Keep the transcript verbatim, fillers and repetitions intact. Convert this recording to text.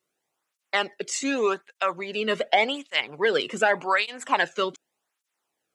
and to a reading of anything, really, because our brains kind of filter